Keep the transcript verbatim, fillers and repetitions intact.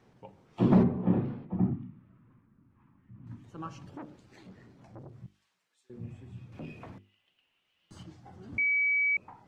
Bon. Ça marche trop. C'est